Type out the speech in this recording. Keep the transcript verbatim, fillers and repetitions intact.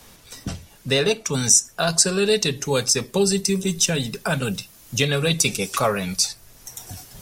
The electrons are accelerated towards a positively charged anode, generating a current.